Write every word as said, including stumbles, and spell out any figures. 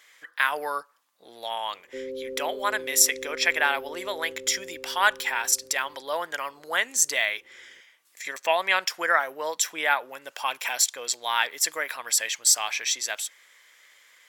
hour long. You don't want to miss it. Go check it out. I will leave a link to the podcast down below. And then on Wednesday, if you're following me on Twitter, I will tweet out when the podcast goes live. It's a great conversation with Sasha. She's absolutely